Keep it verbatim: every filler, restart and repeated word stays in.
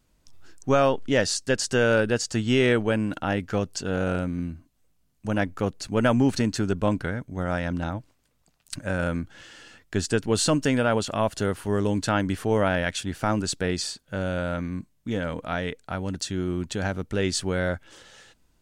Well, yes, that's the that's the year when I got um, when I got when I moved into the bunker where I am now, because um, that was something that I was after for a long time before I actually found the space. Um, you know, I, I wanted to to have a place where